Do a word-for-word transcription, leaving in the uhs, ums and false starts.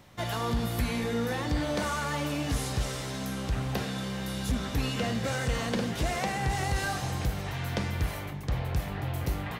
On fear and lies, to beat and burn and kill.